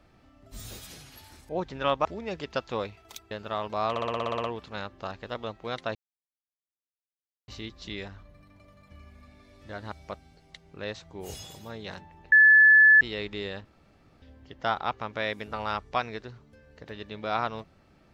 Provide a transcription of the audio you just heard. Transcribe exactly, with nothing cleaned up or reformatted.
Oh, Jenderal Baru punya kita coy. Jenderal Baru ternyata. Kita belum punya Taishichi ya. Dan dapat. Let's go. Lumayan. Iya ide ya. Kita up sampai bintang delapan gitu. Kita jadi bahan